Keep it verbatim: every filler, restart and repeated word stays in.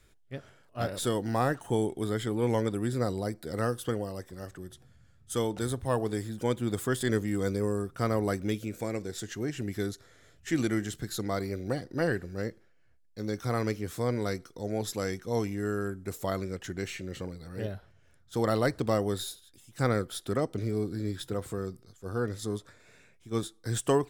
Yeah. Uh, so my quote was actually a little longer. The reason I liked it, and I'll explain why I like it afterwards. So there's a part where he's going through the first interview, and they were kind of like making fun of their situation because she literally just picked somebody and ma- married him, right? And they're kind of making fun, like almost like, oh, you're defiling a tradition or something like that, right? Yeah. So what I liked about it was he kind of stood up, and he he stood up for for her, and so he goes, historically